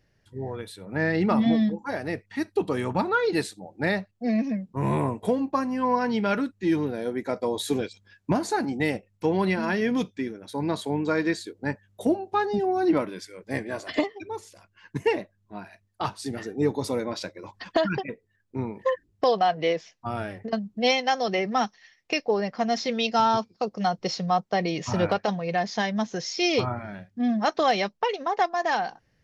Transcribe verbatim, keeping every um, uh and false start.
そうですよね。今、もう、もはやね、ペットと呼ばないですもんね。うん。うん。コンパニオンアニマルっていう風な呼び方をするんです。まさにね、共に歩むっていう風な、そんな存在ですよね。コンパニオンアニマルですよね。皆さん知ってますかね。はい。あ、すいません。横それましたけど。はい。うん。そうなんです。はい。なね、なので、まあ、結構ね、悲しみが深くなってしまったりするはい。方もいらっしゃいますし、はい。うん、あとはやっぱりまだまだ